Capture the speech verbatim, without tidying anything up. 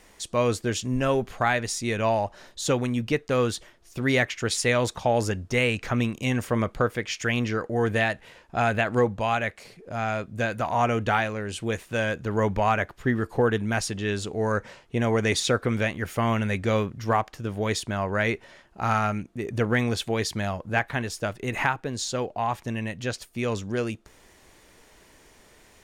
exposed. There's no privacy at all. So when you get those three extra sales calls a day coming in from a perfect stranger, or that uh, that robotic, uh, the the auto dialers with the the robotic pre-recorded messages, or you know where they circumvent your phone and they go drop to the voicemail, right? Um, the, the ringless voicemail, that kind of stuff. It happens so often, and it just feels really